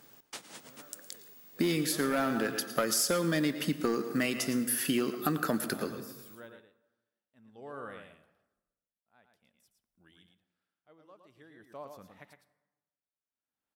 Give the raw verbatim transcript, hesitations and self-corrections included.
Being surrounded by so many people made him feel uncomfortable. This is Reddit and Lorraine. I can't read. I would love to hear your thoughts on hex